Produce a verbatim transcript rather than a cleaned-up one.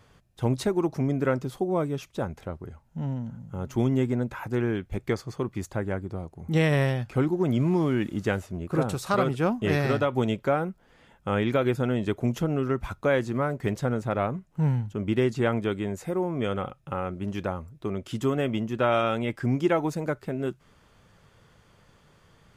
정책으로 국민들한테 소구하기가 쉽지 않더라고요. 음. 아, 좋은 얘기는 다들 베껴서 서로 비슷하게 하기도 하고. 예. 결국은 인물이지 않습니까? 그렇죠. 사람이죠. 그러, 예, 예. 그러다 보니까 어, 일각에서는 이제 공천룰을 바꿔야지만 괜찮은 사람, 음. 좀 미래지향적인 새로운 면화, 아, 민주당 또는 기존의 민주당의 금기라고 생각했는